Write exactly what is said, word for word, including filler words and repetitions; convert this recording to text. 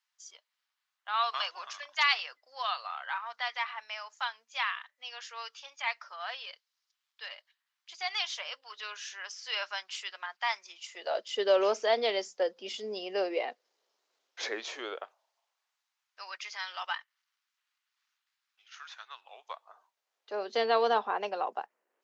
然后美国春假也过了，然后大家还没有放假，那个时候天气还可以。对，之前那谁不就是四月份去的吗？淡季去的，去的罗斯安吉利斯的迪士尼乐园。谁去的？我之前的老板。你之前的老板？对，我之前在渥太华那个老板。